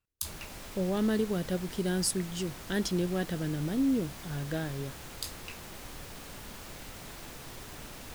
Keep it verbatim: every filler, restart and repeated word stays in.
Ow'amali bw'atabukira nsujju anti ne bw'ataba na mannyo agaaya.